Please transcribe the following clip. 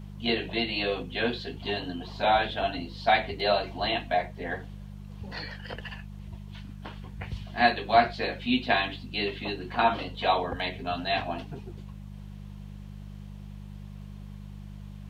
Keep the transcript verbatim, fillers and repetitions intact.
get a video of Joseph doing the massage on his psychedelic lamp back there. I had to watch that a few times to get a few of the comments y'all were making on that one.